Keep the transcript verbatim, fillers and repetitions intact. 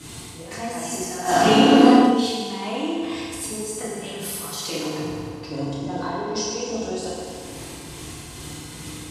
Regelmäßig nein, sind es dann Vorstellungen. Gehört in ein Allgespräch oder ist das